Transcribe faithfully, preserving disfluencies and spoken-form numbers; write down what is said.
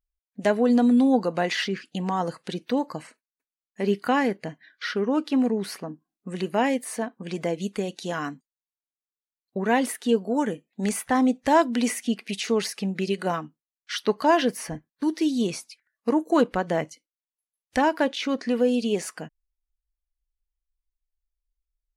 Довольно много больших и малых притоков. Река эта широким руслом вливается в Ледовитый океан. Уральские горы местами так близки к Печорским берегам, что, кажется, тут и есть, рукой подать. Так отчетливо и резко